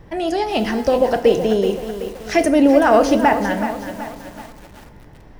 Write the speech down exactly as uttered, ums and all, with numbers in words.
อันนี้ก็ยังเห็นทำตัวปกติดีใครจะไปรู้ล่ะว่าคิดแบบนั้น